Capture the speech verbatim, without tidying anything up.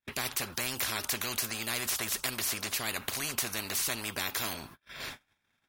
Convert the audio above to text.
back to Bangkok to go to the United States Embassy to try to plead to them to send me back home.